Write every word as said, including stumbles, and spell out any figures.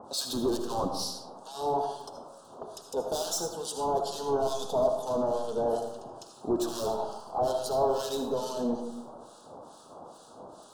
That's what you get going. Oh, the fastest was when I came around the top corner over there, which was, I was already going